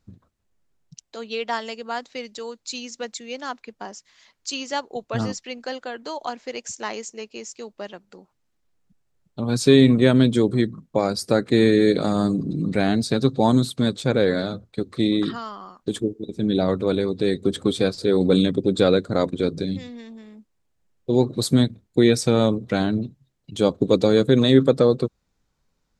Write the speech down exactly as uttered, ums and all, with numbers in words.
तो ये डालने के बाद फिर जो चीज बची हुई है ना आपके पास, चीज आप ऊपर से हाँ। स्प्रिंकल कर दो और फिर एक स्लाइस लेके इसके ऊपर रख दो। वैसे इंडिया में जो भी पास्ता के ब्रांड्स हैं तो कौन उसमें अच्छा रहेगा, क्योंकि हाँ। कुछ कुछ ऐसे मिलावट वाले होते हैं, कुछ कुछ ऐसे उबलने पे कुछ ज़्यादा खराब हो जाते हैं। हम्म हम्म हम्म। तो वो उसमें कोई ऐसा ब्रांड जो आपको पता हो, या फिर नहीं भी पता हो तो।